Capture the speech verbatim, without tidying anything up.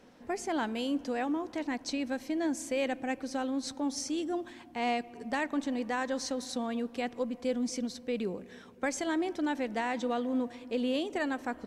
O parcelamento é uma alternativa financeira para que os alunos consigam é, dar continuidade ao seu sonho, que é obter um ensino superior. O parcelamento, na verdade, o aluno ele entra na faculdade,